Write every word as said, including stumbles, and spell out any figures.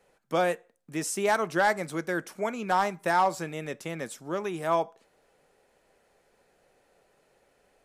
But the Seattle Dragons, with their twenty-nine thousand in attendance, really helped